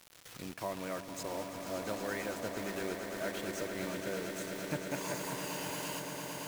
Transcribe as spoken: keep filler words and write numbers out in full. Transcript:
in Conway, Arkansas. Uh, don't worry, it has nothing to do with actually sucking on toads.